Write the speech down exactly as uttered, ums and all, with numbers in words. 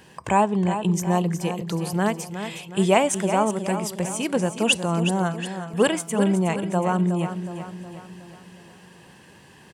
правильно и не знали, где это узнать. И я ей сказала в итоге спасибо за то, что она вырастила меня и дала мне